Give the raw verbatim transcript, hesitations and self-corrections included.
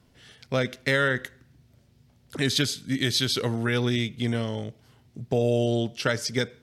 like Eric is just, it's just a really, you know, bold, tries to get